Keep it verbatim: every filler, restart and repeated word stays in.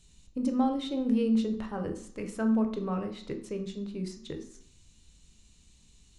In demolishing the ancient palace, they somewhat demolished its ancient usages.